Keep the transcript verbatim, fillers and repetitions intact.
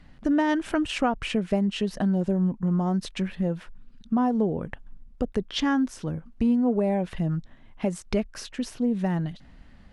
The man from Shropshire ventures another remonstrative, "My lord," but the Chancellor, being aware of him, has dexterously vanished.